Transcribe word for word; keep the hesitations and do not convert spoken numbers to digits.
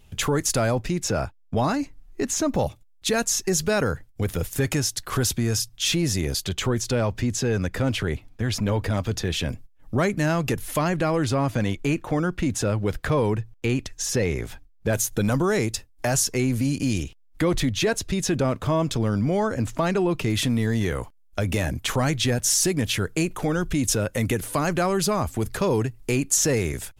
Detroit-style pizza. Why? It's simple. Jets is better. With the thickest, crispiest, cheesiest Detroit-style pizza in the country, there's no competition. Right now, get five dollars off any eight-corner pizza with code eight save. That's the number eight, S A V E. Go to jets pizza dot com to learn more and find a location near you. Again, try Jet's signature eight-corner pizza and get five dollars off with code eight save.